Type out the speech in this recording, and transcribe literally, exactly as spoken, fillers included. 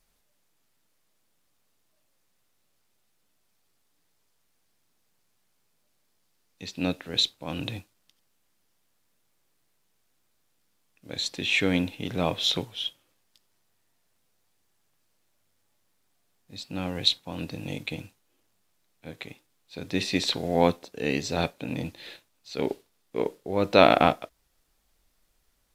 It's not responding, but still showing healer of souls. It's not responding again. Okay, so this is what is happening. So what I